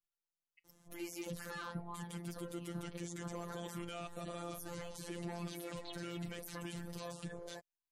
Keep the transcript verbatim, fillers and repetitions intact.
Qu'est-ce que tu racontes, Luna? C'est moi, le mec,